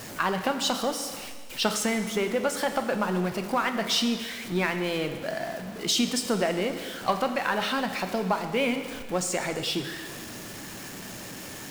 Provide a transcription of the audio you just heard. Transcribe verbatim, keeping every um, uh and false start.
على كم شخص؟ شخصين ثلاثة بس. خلينا نطبق معلوماتك، يكون عندك شيء يعني شيء تسند عليه أو طبق على حالك حتى، وبعدين وسع هذا الشيء.